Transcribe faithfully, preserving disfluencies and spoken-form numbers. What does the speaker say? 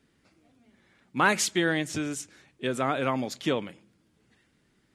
My experiences is it almost killed me.